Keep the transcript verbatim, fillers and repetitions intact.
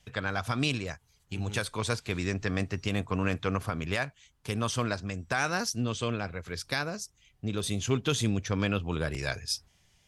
a la familia y muchas cosas que evidentemente tienen con un entorno familiar, que no son las mentadas, no son las refrescadas, ni los insultos y mucho menos vulgaridades.